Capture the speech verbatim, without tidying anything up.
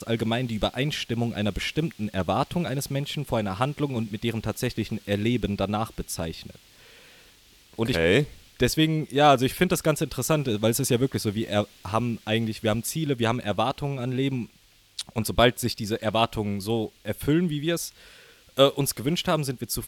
allgemein die Übereinstimmung einer bestimmten Erwartung eines Menschen vor einer Handlung und mit deren tatsächlichen Erleben danach bezeichnet. Und okay. ich deswegen, ja, also ich finde das ganz interessant, weil es ist ja wirklich so, wir haben eigentlich, wir haben Ziele, wir haben Erwartungen an Leben und sobald sich diese Erwartungen so erfüllen, wie wir es äh, uns gewünscht haben, sind wir zu,